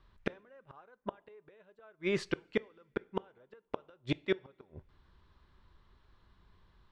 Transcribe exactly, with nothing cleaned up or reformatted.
તેમણે ભારત માટે બે હજાર વીસ ટોક્યો ઓલિમ્પિકમાં રજત પદક જીત્યું હતું.